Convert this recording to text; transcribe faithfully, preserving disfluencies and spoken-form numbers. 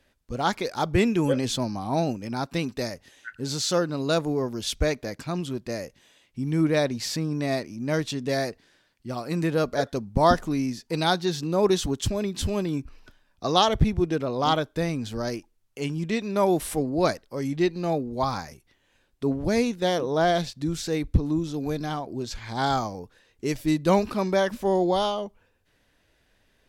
But I could, I've been doing this on my own, and I think that there's a certain level of respect that comes with that. He knew that, he seen that, he nurtured that. Y'all ended up at the Barclays, and I just noticed with twenty twenty, a lot of people did a lot of things, right? And you didn't know for what, or you didn't know why. The way that last Duce Palooza went out was how. If it don't come back for a while,